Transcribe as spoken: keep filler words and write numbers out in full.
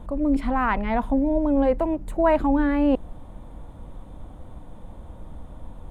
ก็มึงฉลาดไงแล้วเขาโง่มึงเลยต้องช่วยเขาไง